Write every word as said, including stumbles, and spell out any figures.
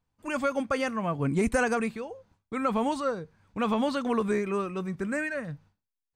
Curia fue a acompañar nomás, weón. Y ahí está la cabra y dije, oh, era una famosa, una famosa como los de los, los de internet, mira.